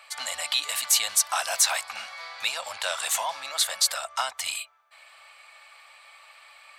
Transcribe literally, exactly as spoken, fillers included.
Energieeffizienz aller Zeiten. Mehr unter reform Bindestrich fenster punkt a t.